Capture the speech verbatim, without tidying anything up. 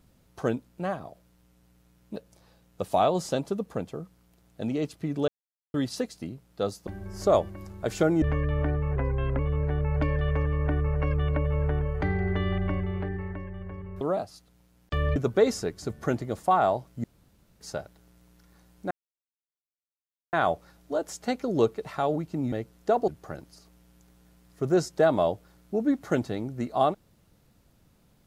print now. The file is sent to the printer, and the H P three sixty does the... So, I've shown you... the rest. The basics of printing a file using set. Now, now, let's take a look at how we can make double prints. For this demo, we'll be printing the on